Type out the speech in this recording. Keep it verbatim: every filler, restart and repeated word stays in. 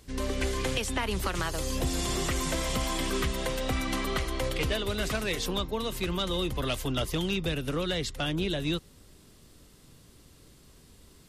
Estar informado. ¿Qué tal? Buenas tardes. Un acuerdo firmado hoy por la Fundación Iberdrola España y la diócesis